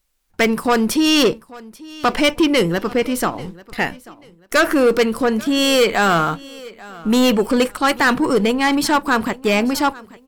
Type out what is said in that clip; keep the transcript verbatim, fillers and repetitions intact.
เป็นคนที่ประเภทที่หนึ่งและประเภทที่สองค่ะก็คือเป็นคนที่เอ่อมีบุคลิกคล้อยตามผู้อื่นได้ง่ายไม่ชอบความขัดแย้งไม่ชอบ